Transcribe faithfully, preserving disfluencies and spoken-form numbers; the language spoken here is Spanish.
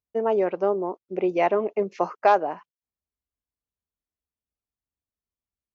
El mayordomo brillaron enfoscadas.